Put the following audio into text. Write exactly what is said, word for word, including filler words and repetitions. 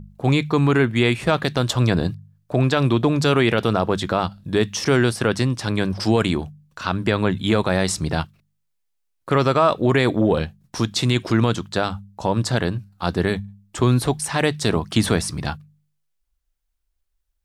공익근무를 위해 휴학했던 청년은 공장 노동자로 일하던 아버지가 뇌출혈로 쓰러진 작년 구월 이후 간병을 이어가야 했습니다. 그러다가 올해 오월 부친이 굶어 죽자 검찰은 아들을 존속 살해죄로 기소했습니다.